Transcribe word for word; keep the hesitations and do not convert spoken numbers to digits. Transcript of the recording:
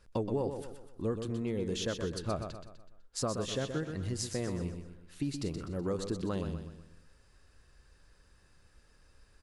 A wolf, lurking near the shepherd's hut, saw the shepherd and his family feasting on a roasted lamb.